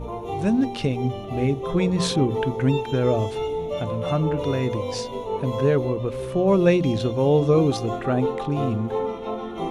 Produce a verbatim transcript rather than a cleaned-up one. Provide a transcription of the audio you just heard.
Then the king made Queen Iseult to drink thereof, and an hundred ladies, and there were but four ladies of all those that drank clean.